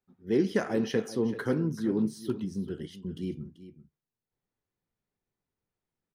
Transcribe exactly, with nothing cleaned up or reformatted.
Welche Einschätzung können Sie uns zu diesen Berichten geben?